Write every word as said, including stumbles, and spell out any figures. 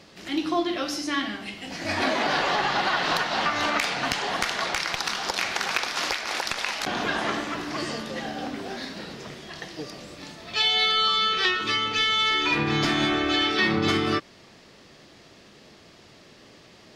And he called it Oh Susanna.